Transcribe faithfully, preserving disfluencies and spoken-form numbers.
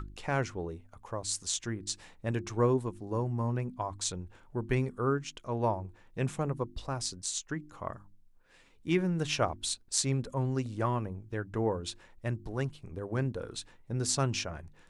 casually across the streets, and a drove of low-moaning oxen were being urged along in front of a placid streetcar. Even the shops seemed only yawning their doors and blinking their windows in the sunshine,